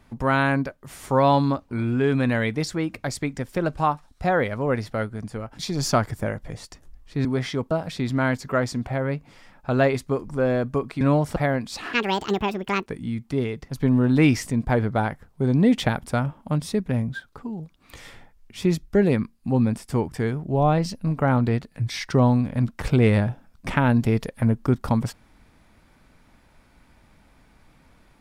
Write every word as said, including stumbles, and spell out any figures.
brand from Luminary. This week I speak to Philippa Perry. I've already spoken to her. She's a psychotherapist. She's a wish your She's married to Grayson Perry. Her latest book, the book you author parents had read and your parents will be glad that you did, has been released in paperback with a new chapter on siblings. Cool. She's a brilliant woman to talk to. Wise and grounded and strong and clear, candid and a good conversation.